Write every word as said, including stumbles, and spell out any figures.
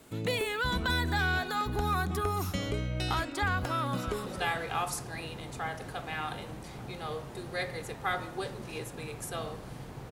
Diary off screen and tried to come out and, you know, do records, it probably wouldn't be as big. So